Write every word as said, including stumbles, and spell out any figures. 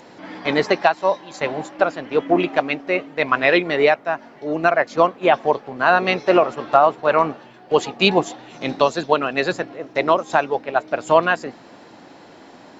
En este caso, y según trascendió públicamente, de manera inmediata hubo una reacción y afortunadamente los resultados fueron positivos. Entonces, bueno, en ese tenor, salvo que las personas